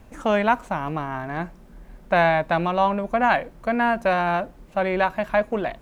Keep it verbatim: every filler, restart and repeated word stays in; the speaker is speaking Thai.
เคยรักษาหมานะแต่แต่มาลองดูก็ได้ก็น่าจะสรีระคล้ายๆคุณแหละ